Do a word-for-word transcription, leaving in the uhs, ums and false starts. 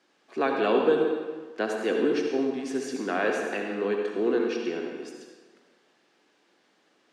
Kepler glauben, dass der Ursprung dieses Signals ein Neutronenstern ist.